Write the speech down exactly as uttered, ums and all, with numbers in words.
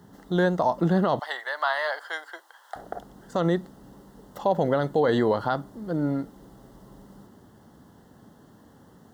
เลื่อนต่อเลื่อนออกไปอีกได้ไหมอ่ะคือคือตอนนี้พ่อผมกำลังป่วยอยู่อะครับมัน